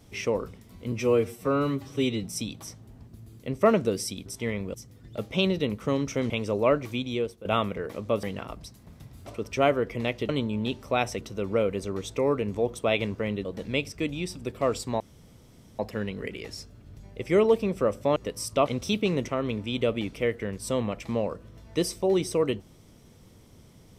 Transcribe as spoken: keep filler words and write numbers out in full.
short, enjoy firm, pleated seats. In front of those seats, steering wheels, a painted and chrome trim hangs a large V D O speedometer above the knobs. With driver connected, one unique classic to the road is a restored and Volkswagen branded that makes good use of the car's small turning radius. If you're looking for a fun that's stuck in keeping the charming V W character and so much more, this fully sorted